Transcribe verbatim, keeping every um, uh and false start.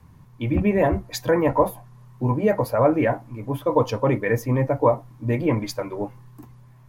Ibilbidean estreinakoz, Urbiako Zabaldia, Gipuzkoako txokorik berezienetakoa, begien bistan dugu.